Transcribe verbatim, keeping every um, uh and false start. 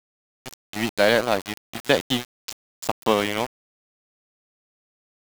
like that lah you, you let him suffer, you know